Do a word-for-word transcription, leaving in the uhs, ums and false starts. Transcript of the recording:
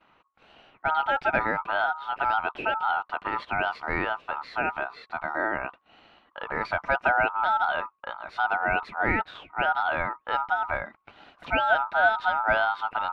Related to the herd pets, the limit tribute to Pastor S V F in service to the herd. There's a printer in Meta, and there's other roads reach, Red Iron, and Beaver. Three pets and res of an